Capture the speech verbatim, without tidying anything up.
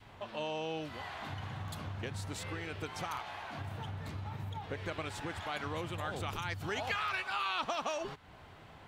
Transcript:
Uh-oh. Gets the screen at the top. Picked up on a switch by DeRozan. Arcs oh. a high three. Oh. Got it! Oh!